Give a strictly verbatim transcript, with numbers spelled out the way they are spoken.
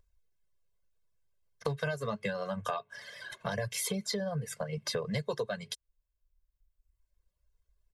トープラズマっていうのはなんか、あれは寄生虫なんですかね、一応。猫とかに